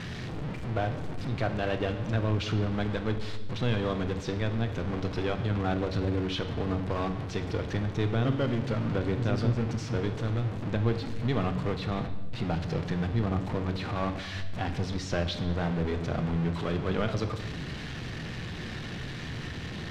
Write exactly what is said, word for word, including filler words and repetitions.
bár inkább ne legyen, ne valósuljon meg, de hogy most nagyon jól megy a cégednek, tehát mondtad, hogy a január volt a legerősebb hónap a cég történetében. A bevételben. Bevételben, bevételben. De hogy mi van akkor, hogyha hibák történnek? Mi van akkor, hogyha elkezd visszaesni az árbevétel mondjuk, vagy, vagy azok a